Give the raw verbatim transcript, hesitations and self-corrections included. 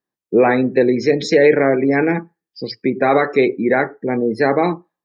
La intel·ligència israeliana sospitava que Iraq planejava